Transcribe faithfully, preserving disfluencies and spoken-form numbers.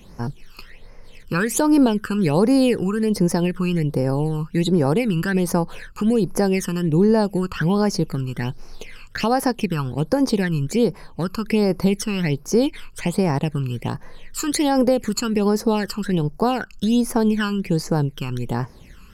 열성인 만큼 열이 오르는 증상을 보이는데요. 요즘 열에 민감해서 부모 입장에서는 놀라고 당황하실 겁니다. 가와사키병 어떤 질환인지 어떻게 대처해야 할지 자세히 알아봅니다. 순천향대 부천병원 소아청소년과 이선향 교수와 함께합니다.